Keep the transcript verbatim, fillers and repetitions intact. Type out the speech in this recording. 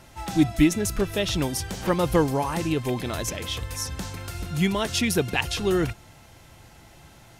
with business professionals from a variety of organisations. You might choose a Bachelor of